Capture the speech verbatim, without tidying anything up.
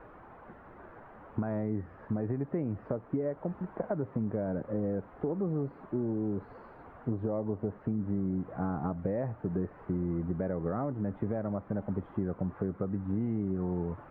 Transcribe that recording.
Mas, mas ele tem, só que é complicado assim, cara. É, todos os, os, os jogos assim de a, aberto desse de Battleground, né, tiveram uma cena competitiva, como foi o P U B G, o